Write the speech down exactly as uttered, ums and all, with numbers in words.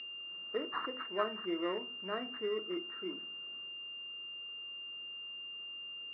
eight six one zero nine two eight two.